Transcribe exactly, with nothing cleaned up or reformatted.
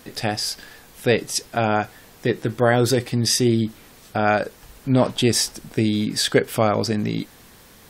tests that uh, that the browser can see uh, not just the script files in the